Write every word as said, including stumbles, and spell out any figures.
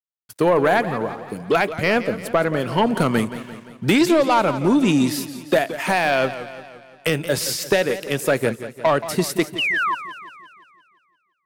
Thor Ragnarok and Black Panther and Spider-Man Homecoming, these are a lot of movies that have an aesthetic. It's like an artistic